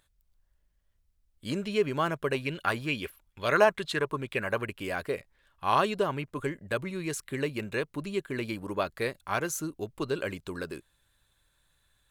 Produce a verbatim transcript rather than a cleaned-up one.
இந்திய விமானப்படையின் ஐஏஎஃப் வரலாற்றுச் சிறப்புமிக்க நடவடிக்கையாக ஆயுத அமைப்புகள் டபிள்யூஎஸ் கிளை என்ற புதிய கிளையை உருவாக்க அரசு ஒப்புதல் அளித்துள்ளது.